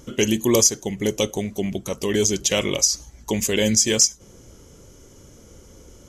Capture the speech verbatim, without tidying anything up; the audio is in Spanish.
La película se completa con convocatorias de charlas, conferencias